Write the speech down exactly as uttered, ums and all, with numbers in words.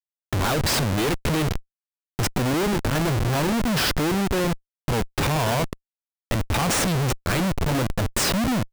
Glaubst du wirklich, dass du nur mit einer halben Stunde pro Tag ein passives Einkommen erzielen